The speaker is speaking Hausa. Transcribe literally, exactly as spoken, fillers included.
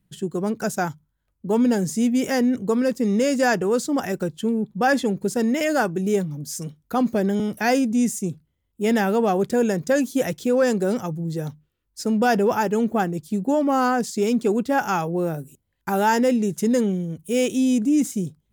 shugaban ƙasa, gwamnan C B N, gwamnatin Neja da wasu ma'aikatu bashin kusan naira biliyan hamsin. Kamfanin I D C yana raba wutar lantarki a kewayen garin Abuja. Sun ba da wa'adin kwanaki goma su yanke wuta a wurare. A ranar Litinin A E D C